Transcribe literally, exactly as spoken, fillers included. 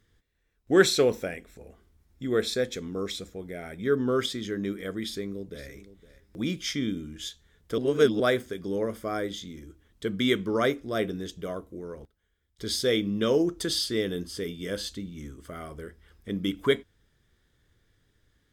We're so thankful. You are such a merciful God. Your mercies are new every single day. We choose to live a life that glorifies you, to be a bright light in this dark world, to say no to sin and say yes to you, Father, and be quick